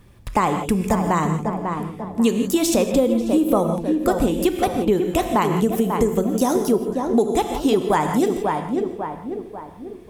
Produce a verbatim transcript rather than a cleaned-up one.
Tại trung tâm bạn, những chia sẻ trên hy vọng có thể giúp ích được các bạn nhân viên tư vấn giáo dục một cách hiệu quả nhất.